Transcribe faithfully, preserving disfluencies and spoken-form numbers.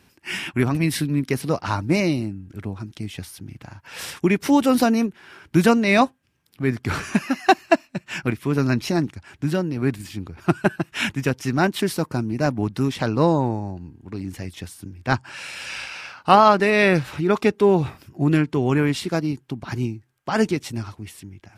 우리 황민수님께서도 아멘으로 함께 해주셨습니다. 우리 푸우전사님 늦었네요? 왜 늦겨? 우리 부호전사님 친하니까 늦었네. 왜 늦으신 거예요? 늦었지만 출석합니다. 모두 샬롬으로 인사해 주셨습니다. 아, 네. 이렇게 또 오늘 또 월요일 시간이 또 많이 빠르게 지나가고 있습니다.